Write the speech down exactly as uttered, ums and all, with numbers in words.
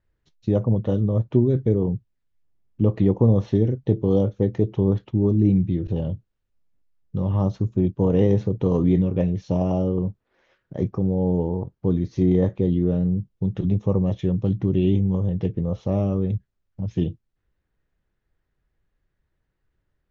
universidad como tal no estuve, pero lo que yo conocer te puedo dar fe que todo estuvo limpio, o sea, no vas a sufrir por eso, todo bien organizado. Hay como policías que ayudan, puntos de información para el turismo, gente que no sabe, así.